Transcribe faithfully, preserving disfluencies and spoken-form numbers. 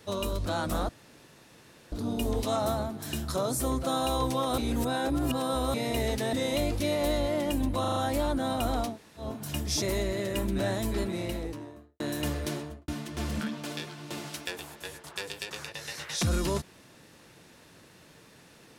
туған қызыл тауын өмірген баяна мәңгі мені жыр боп